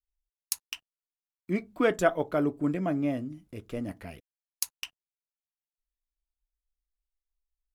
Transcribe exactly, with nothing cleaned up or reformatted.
Equator okalo kuonde mang'eny e Kenya kae.